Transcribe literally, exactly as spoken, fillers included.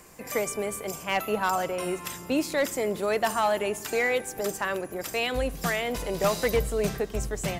Christmas and happy holidays. Be sure to enjoy the holiday spirit, spend time with your family, friends, and don't forget to leave cookies for Santa.